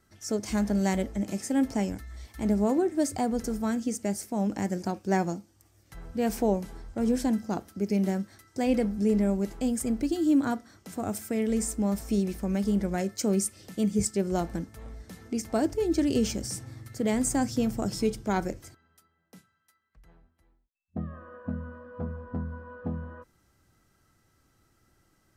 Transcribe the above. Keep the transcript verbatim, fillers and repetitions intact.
Southampton landed an excellent player, and Robert was able to find his best form at the top level. Therefore, Rodgers and Klopp between them played a blunder with Ings in picking him up for a fairly small fee before making the right choice in his development, despite the injury issues, to then sell him for a huge profit.